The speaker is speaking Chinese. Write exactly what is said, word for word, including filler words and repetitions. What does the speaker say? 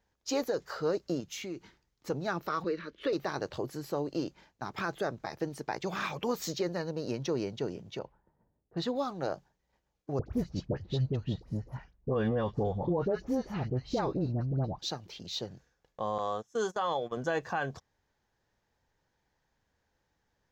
接着可以去怎么样发挥它最大的投资收益，哪怕赚百分之百，就花好多时间在那边研究研究研究。可是忘了我自己本身就是资产，对，没有错。我的资产的效益能不能往上提升？呃，事实上我们在看